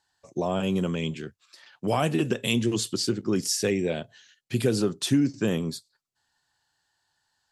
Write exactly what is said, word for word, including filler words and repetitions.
lying in a manger. Why did the angel specifically say that? Because of two things.